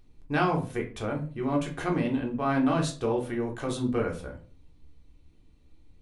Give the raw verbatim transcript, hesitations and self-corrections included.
Now, Victor, you are to come in and buy a nice doll for your cousin Bertha.